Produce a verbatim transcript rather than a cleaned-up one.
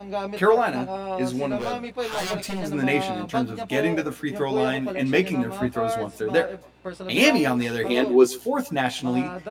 Carolina is one of the top teams in the nation in terms of getting to the free throw line and making their free throws once they're there. Miami, on the other hand, was fourth nationally